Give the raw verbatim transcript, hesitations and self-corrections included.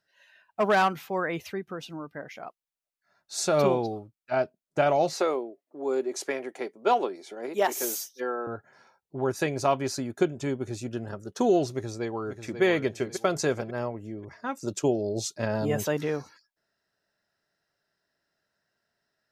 around for a three-person repair shop. So Tools. that that also would expand your capabilities, right? Yes. Because there were things obviously you couldn't do because you didn't have the tools, because they were because too they big were and too expensive, and now you have the tools. And yes, I do.